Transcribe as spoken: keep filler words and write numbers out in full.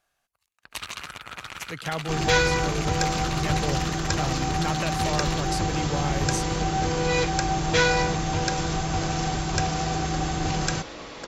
The Cowboys example, um, not that far proximity-wise.